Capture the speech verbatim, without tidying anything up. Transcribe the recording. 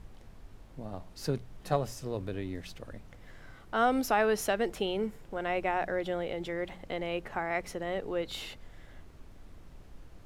Wow. So tell us a little bit of your story. Um, so I was seventeen when I got originally injured in a car accident, which